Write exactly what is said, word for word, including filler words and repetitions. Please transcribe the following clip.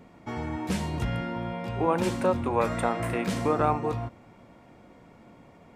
Wanita tua cantik berambut